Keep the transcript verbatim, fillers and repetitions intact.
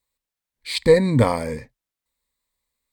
Stendal